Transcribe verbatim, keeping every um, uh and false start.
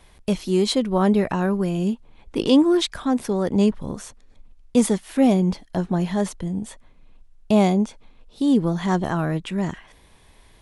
If you should wander our way, the English consul at Naples is a friend of my husband's, and he will have our address.